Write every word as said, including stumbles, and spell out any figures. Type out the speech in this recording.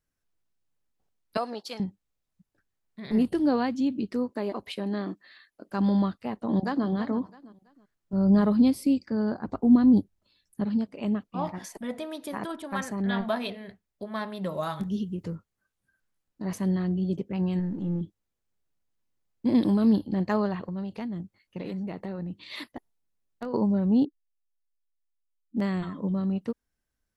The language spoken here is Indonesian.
Oh, micin. Ini Mm-mm. tuh nggak wajib, itu kayak opsional. Kamu make atau enggak nggak ngaruh. Eh, ngaruhnya sih ke apa umami. Ngaruhnya ke enak ya Oh, rasa berarti micin tuh cuman rasa nambahin umami doang. nagih gitu. Rasa nagih jadi pengen ini. Mm, umami, nah tahu lah umami kanan. Kirain nggak tahu nih. Tahu umami. Nah, umami itu